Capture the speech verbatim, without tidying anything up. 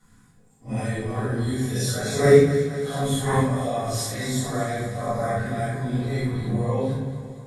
My our youth especially comes from a space where I felt I cannot communicate with the world.